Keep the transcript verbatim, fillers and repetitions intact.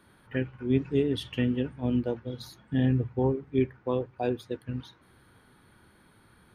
Interact with a stranger on the bus and hold it for five seconds.